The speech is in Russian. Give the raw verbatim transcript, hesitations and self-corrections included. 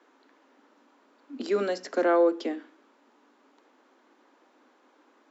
юность караоке